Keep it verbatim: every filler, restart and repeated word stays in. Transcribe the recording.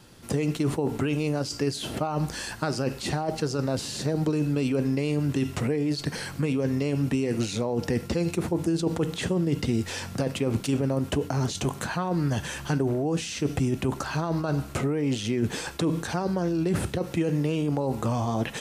Thank you for bringing us this far as a church, as an assembly. May your name be praised. May your name be exalted. Thank you for this opportunity that you have given unto us to come and worship you, to come and praise you, to come and lift up your name, O God.